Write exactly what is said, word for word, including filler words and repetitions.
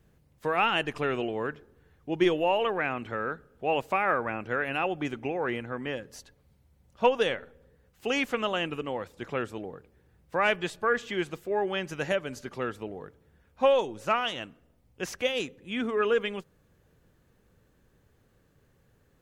For I, declare the Lord, will be a wall around her, wall of fire around her, and I will be the glory in her midst. Ho there! Flee from the land of the north, declares the Lord. For I have dispersed you as the four winds of the heavens, declares the Lord. Ho, Zion! Escape, you who are living with